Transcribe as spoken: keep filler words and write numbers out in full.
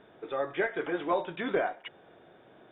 Because our objective is, well, to do that.